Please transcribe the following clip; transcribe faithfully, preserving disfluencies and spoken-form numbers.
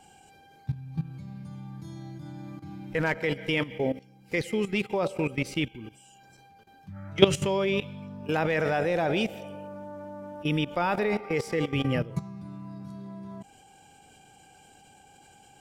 En aquel tiempo, Jesús dijo a sus discípulos: Yo soy la verdadera vid, y mi Padre es el viñador.